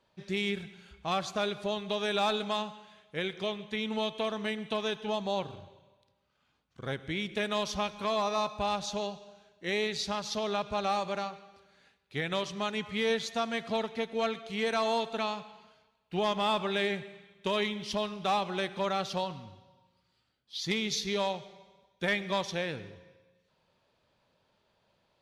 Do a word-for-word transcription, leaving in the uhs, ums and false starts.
sentir hasta el fondo del alma el continuo tormento de tu amor. Repítenos a cada paso esa sola palabra que nos manifiesta mejor que cualquiera otra tu amable, tu insondable corazón. Sicio, tengo sed.